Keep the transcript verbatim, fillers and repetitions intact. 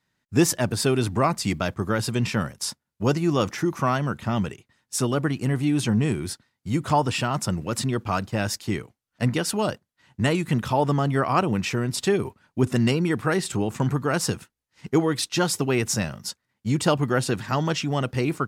This episode is brought to you by Progressive Insurance. Whether you love true crime or comedy, celebrity interviews or news, you call the shots on what's in your podcast queue. And guess what? Now you can call them on your auto insurance too with the Name Your Price tool from Progressive. It works just the way it sounds. You tell Progressive how much you want to pay for